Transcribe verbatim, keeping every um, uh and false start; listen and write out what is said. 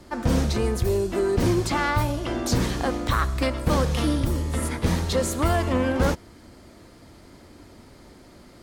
Blue jeans real good and tight, a pocket full of keys, just wouldn't look